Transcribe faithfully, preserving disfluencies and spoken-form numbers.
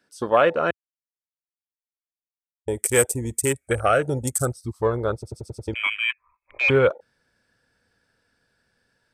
zu weit ein. Kreativität behalten und die kannst du voll und ganz für